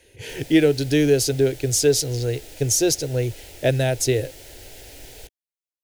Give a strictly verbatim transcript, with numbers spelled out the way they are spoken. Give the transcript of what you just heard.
you know, to do this and do it consistently, consistently, and that's it.